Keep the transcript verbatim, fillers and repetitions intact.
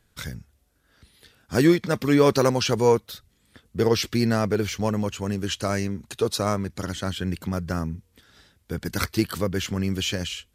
כן. היו התנפלויות על המושבות בראש פינה ב-אלף שמונה מאות שמונים ושתיים, כתוצאה מפרשה של נקמת דם, בפתח תקווה ב-שמונים ושש.